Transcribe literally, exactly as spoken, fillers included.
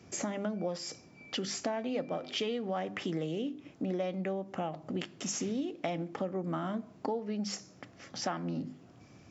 assignment was to study about J Y Pillay, Nilendra Parkwikisi, and Perumal Govindasamy.